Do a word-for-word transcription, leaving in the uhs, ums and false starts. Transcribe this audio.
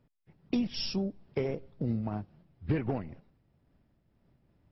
Isso é uma vergonha.